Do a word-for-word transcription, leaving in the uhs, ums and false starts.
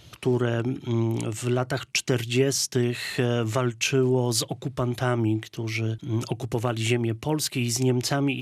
które w latach czterdziestych walczyło z okupantami, którzy okupowali ziemię polskie i z Niemcami.